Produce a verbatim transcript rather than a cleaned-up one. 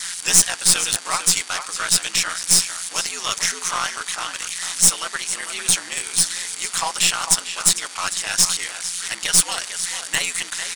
This episode is brought to you by Progressive Insurance. Whether you love true crime or comedy, celebrity interviews or news, you call the shots on what's in your podcast queue. And guess what? Now you can